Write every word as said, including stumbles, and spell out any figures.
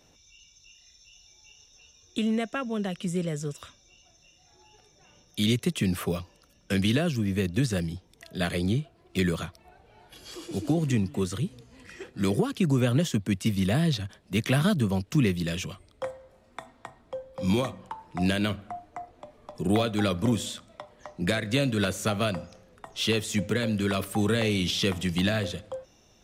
Il n'est pas bon d'accuser les autres. Il était une fois un village où vivaient deux amis, l'araignée et le rat. Au cours d'une causerie, le roi qui gouvernait ce petit village déclara devant tous les villageois: « Moi, Nanan, roi de la brousse, gardien de la savane, chef suprême de la forêt et chef du village,